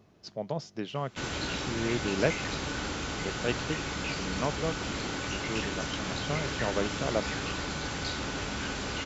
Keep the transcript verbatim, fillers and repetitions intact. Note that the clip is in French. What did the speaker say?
Cependant, c'est des gens à qui tu es des lettres, des lettres écrites, une enveloppe, plutôt des machins, machin, et tu as envoyé ça à la fin.